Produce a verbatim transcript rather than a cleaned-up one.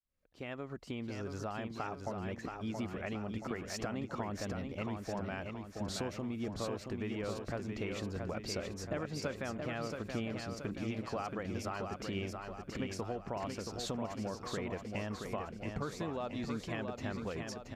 Canva for Teams Canva is a design Teams platform that makes it easy for anyone to create stunning content in any format, from social media posts to videos, presentations, and websites. Ever since I found Canva for Teams, it's been easy to collaborate and design with the team, which makes the whole process so much more creative and fun. I personally love using Canva templates.